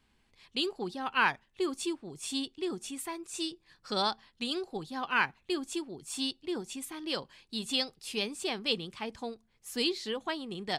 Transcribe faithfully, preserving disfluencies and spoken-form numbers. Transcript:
零五幺二六七五七六七三七和零五幺二六七五七六七三六已经全线为您开通，随时欢迎您的